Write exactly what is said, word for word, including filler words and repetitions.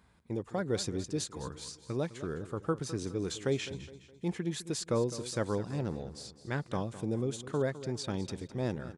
In the progress of his discourse, the lecturer, for purposes of illustration, introduced the skulls of several animals, mapped off in the most correct and scientific manner,